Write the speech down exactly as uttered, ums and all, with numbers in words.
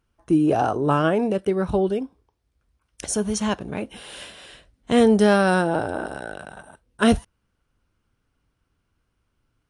the uh, line that they were holding. So this happened, right? And uh, I